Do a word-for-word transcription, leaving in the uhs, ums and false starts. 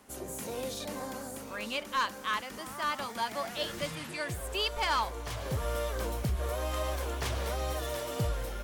Bring it up out of the saddle, level eight. This is your steep hill.